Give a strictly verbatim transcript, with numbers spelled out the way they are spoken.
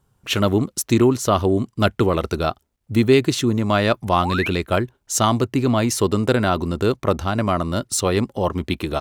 ക്ഷണവും സ്ഥിരോത്സാഹവും നട്ടുവളർത്തുക, വിവേകശൂന്യമായ വാങ്ങലുകളേക്കാൾ സാമ്പത്തികമായി സ്വതന്ത്രനാകുന്നത് പ്രധാനമാണെന്ന് സ്വയം ഓർമ്മിപ്പിക്കുക.